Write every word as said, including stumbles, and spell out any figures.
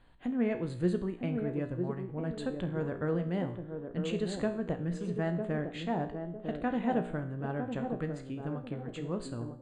Henriette was visibly angry the other morning when I took to her the early mail, and she discovered that Missus Van Varrick Shad had got ahead of her in the matter of Jockobinski, the monkey virtuoso.